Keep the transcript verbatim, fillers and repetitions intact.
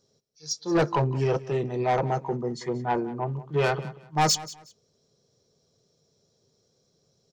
Esto la convierte en el arma convencional no nuclear más